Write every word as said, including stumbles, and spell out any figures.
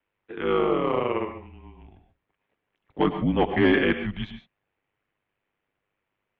eh, qualcuno che è più disposto